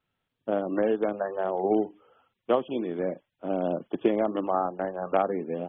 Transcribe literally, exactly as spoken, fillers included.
အမေရိကန်နိုင်ငံကိုရောက်ရှိနေတဲ့အဲတချိန်ကမြန်မာနိုင်ငံသားတွေလည်း